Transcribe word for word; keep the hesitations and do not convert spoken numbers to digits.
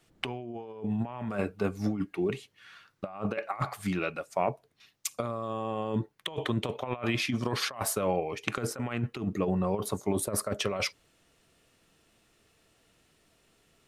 două mame de vulturi, da, de acvile de fapt. Tot în total are și vreo șase ouă. Știi că se mai întâmplă uneori să folosească același